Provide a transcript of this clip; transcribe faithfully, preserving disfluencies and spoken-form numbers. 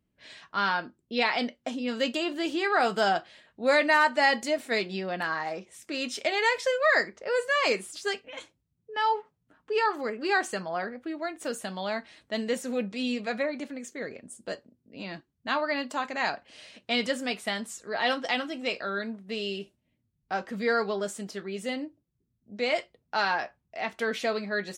Um, yeah, and, you know, they gave the hero the, we're not that different, you and I, speech, and it actually worked. It was nice. She's like, eh, no, we are we are similar. If we weren't so similar, then this would be a very different experience. But, you know, now we're going to talk it out. And it doesn't make sense. I don't I don't think they earned the uh, Kuvira will listen to reason bit uh, after showing her just